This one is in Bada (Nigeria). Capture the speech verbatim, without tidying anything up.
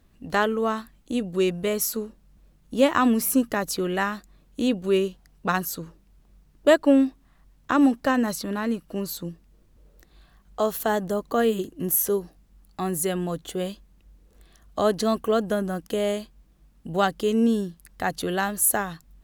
dalua ibue-besu ye-amusi katiola ibue-kpansu kpekun amu ka nationali kunsu ofa-doko nso onzemotue ojɔ́klɔ ɔdɔdɔ kɛ bua kéni katiola nsa